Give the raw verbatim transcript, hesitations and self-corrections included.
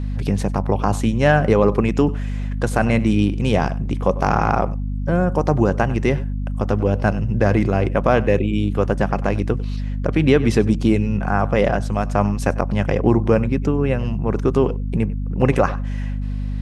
bikin setup lokasinya ya, walaupun itu kesannya di ini ya di kota eh, kota buatan gitu ya, kota buatan dari lain apa dari kota Jakarta gitu, tapi dia bisa bikin apa ya semacam setupnya kayak urban gitu yang menurutku tuh ini unik lah.